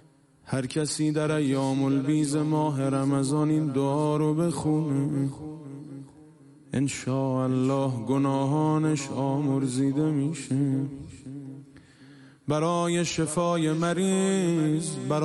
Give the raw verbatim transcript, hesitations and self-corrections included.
هر کسی در ایام البیض ماه رمضان این دعا رو بخونه انشاءالله گناهانش آمرزیده میشه. برای شفای مریض، برای